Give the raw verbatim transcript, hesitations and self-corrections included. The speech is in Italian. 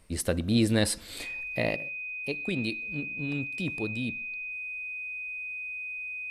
vista di business, eh, e quindi un, un tipo di